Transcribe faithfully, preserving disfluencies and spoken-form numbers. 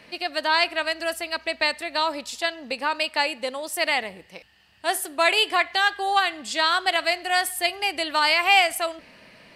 के विधायक रविंद्र सिंह अपने पैतृक गांव हिचचन बिघा में कई दिनों से रह रहे थे। इस बड़ी घटना को अंजाम रविंद्र सिंह ने दिलवाया है, ऐसा